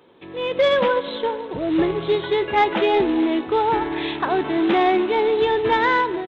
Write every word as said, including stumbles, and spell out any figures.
你对我说，我们只是擦肩而过，好的男人有那么